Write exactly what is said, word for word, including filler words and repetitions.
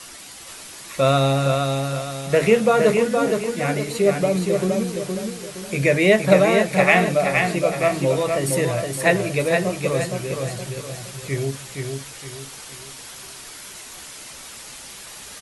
فده غير بقى ده كله، يعني سيبك بقى من ده كله ايجابياتها بقى كعام بقى، سيبك بقى من موضوع تاثيرها، هل ايجابيات اكتر ولا سلبيات؟